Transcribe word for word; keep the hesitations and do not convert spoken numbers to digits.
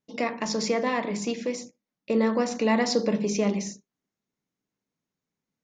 asociada a arrecifes en aguas claras superficiales.